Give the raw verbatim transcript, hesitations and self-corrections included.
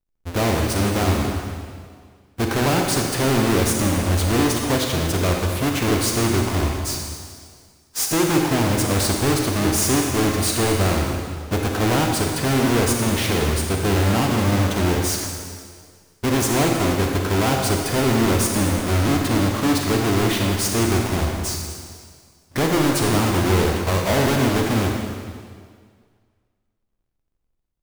dollars in value. The collapse of Terra U S D has raised questions about the future of stablecoins. Stablecoins are supposed to be a safe way to store value, but the collapse of Terra U S D shows that they are not immune to risk. It is likely that the collapse of Terra U S D will lead to increased regulation of stablecoins. Governments around the world are already looking at